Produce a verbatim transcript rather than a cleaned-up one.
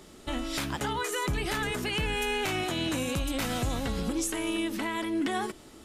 I know exactly how you feel when you say you've had enough.